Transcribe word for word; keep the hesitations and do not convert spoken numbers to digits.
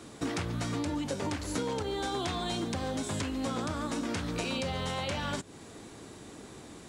Muita kutsuja lain tanssimaan. Yeah, yeah.